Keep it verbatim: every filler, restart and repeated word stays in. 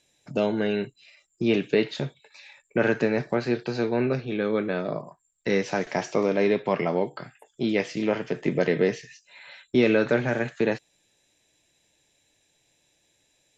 abdomen y el pecho. Lo retenés por ciertos segundos y luego lo eh, sacas todo el aire por la boca. Y así lo repetís varias veces. Y el otro es la respiración